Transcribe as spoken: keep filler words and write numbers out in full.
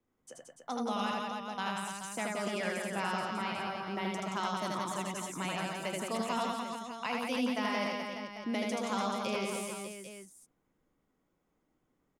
a lot of last several years about my mental health and also just my physical health. I think that mental health is